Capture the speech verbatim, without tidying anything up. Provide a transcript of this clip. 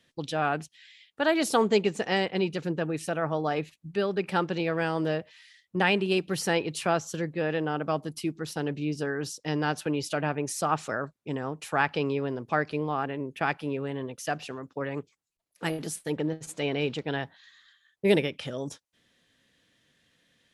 jobs. But I just don't think it's any different than we've said our whole life. Build a company around the ninety-eight percent you trust that are good and not about the two percent abusers. And that's when you start having software, you know, tracking you in the parking lot and tracking you in an exception reporting. I just think in this day and age, you're going to, you're going to get killed.